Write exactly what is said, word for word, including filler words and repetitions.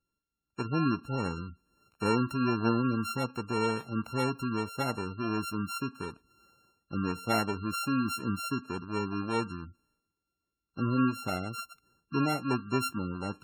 But when you pray, go into your room and shut the door and pray to your Father who is in secret, and your Father who sees in secret will reward you. And when you fast, do not look dismal like